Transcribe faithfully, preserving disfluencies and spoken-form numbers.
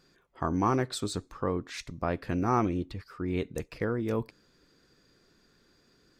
Harmonix was approached by Konami to create the karaoke